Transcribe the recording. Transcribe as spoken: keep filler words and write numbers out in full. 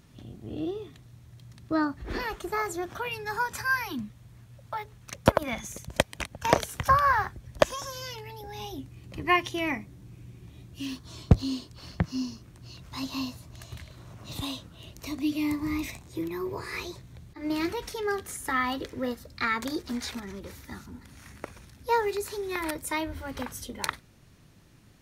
Maybe. Well, huh, because I was recording the whole time. What? Give me this. Daddy, stop. Run away. Get back here. Bye, guys. If I don't make it alive, you know why. Amanda came outside with Abby and she wanted me to film. Yeah, we're just hanging out outside before it gets too dark.